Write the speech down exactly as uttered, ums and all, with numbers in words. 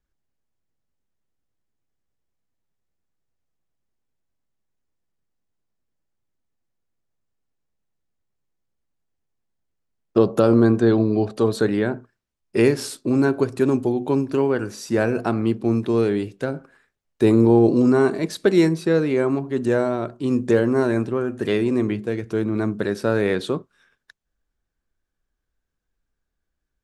Totalmente un gusto sería. Es una cuestión un poco controversial a mi punto de vista. Tengo una experiencia, digamos que ya interna dentro del trading en vista de que estoy en una empresa de eso.